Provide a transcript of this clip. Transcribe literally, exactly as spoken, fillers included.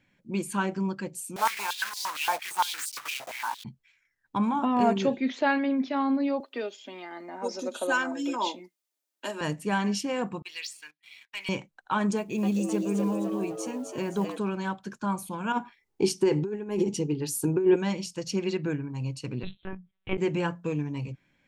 bir saygınlık açısından bir önemi olur. Herkes aynı seviyede yani. Ama Aa, e, çok yükselme imkanı yok diyorsun yani hazırlık alanı olduğu yok. için. Evet yani şey yapabilirsin. Hani ancak İngilizce bölüm olduğu için e, doktoranı yaptıktan sonra işte bölüme geçebilirsin. Bölüme işte çeviri bölümüne geçebilirsin. Edebiyat bölümüne geçebilirsin.